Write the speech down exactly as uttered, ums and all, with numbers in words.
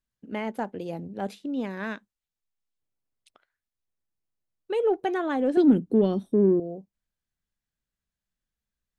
แม่จับเรียนแล้วที่เนี้ยไม่รู้เป็นอะไรรู้สึกเหมือนกลัวครู